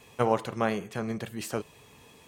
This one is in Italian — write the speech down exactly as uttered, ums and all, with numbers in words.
Una volta ormai ti hanno intervistato.